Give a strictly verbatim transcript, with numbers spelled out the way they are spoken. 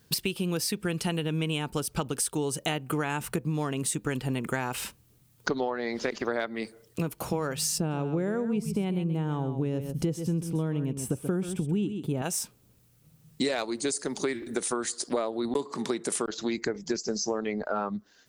speaking with Superintendent of Minneapolis Public Schools, Ed Graff. Good morning, Superintendent Graff. Good morning. Thank you for having me. Of course. Uh, where are we standing now with distance learning? It's the first week, yes? Yeah, we just completed the first, well, we will complete the first week of distance learning um,